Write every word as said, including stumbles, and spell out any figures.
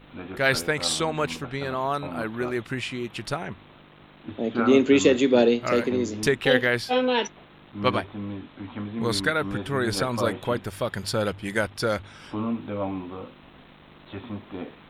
Guys, thanks so much for being on. I really appreciate your time. Thank you, Dean. Appreciate you, buddy. All Take right. it easy. Take care, guys. Thanks so much. Bye-bye. Well, Skydive at Pretoria sounds like quite the fucking setup. You got... Uh,